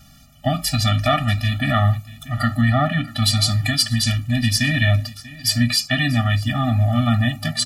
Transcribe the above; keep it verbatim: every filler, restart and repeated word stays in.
Otseselt arveid ei pea, aga kui harjutuses on keskmiselt neli seeriat, siis võiks erinevaid jaamu olla näiteks